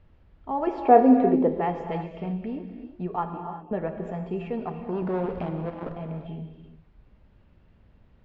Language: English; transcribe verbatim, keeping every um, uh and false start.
Always striving to be the best that you can be, you are the ultimate representation of vigor and moral energy.